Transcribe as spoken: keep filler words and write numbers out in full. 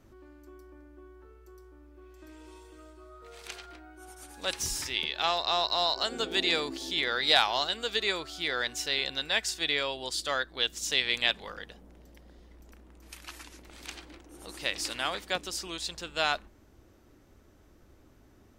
Let's see. I'll, I'll, I'll end the video here. Yeah, I'll end the video here and say in the next video we'll start with saving Edward. Okay, so now we've got the solution to that